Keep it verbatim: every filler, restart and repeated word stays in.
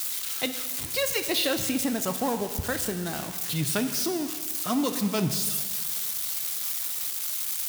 I do think the show sees him as a horrible person, though. Do you think so? I'm not convinced.